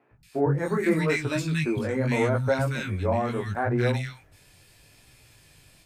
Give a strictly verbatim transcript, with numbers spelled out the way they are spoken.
For everyday listening to A M or F M in the yard or patio,